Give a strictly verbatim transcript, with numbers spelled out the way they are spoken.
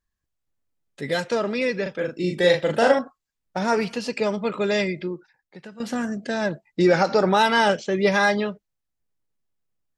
Te quedaste dormido y te, desper- y te despertaron. Ajá, viste ese que vamos por el colegio y tú, ¿qué está pasando y tal? Y ves a tu hermana hace diez años.